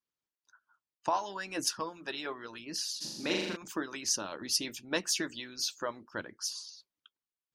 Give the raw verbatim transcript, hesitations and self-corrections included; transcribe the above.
Following its home video release, "Make Room for Lisa" received mixed reviews from critics.